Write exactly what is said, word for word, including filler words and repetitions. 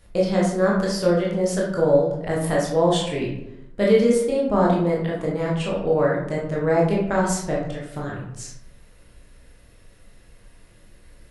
It has not the sordidness of gold, as has Wall Street, but it is the embodiment of the natural ore that the ragged prospector finds.